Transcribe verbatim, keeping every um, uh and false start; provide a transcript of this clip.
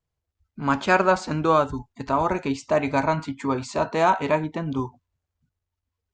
Matxarda sendoa du eta horrek ehiztari garrantzitsua izatea eragiten du.